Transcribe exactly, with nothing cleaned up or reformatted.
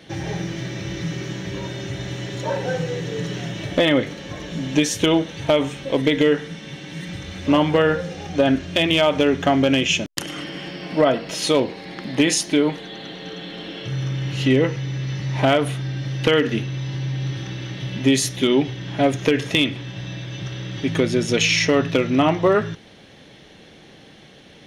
Anyway, these two have a bigger number than any other combination. Right, so these two here have thirty. These two have thirteen because it's a shorter number.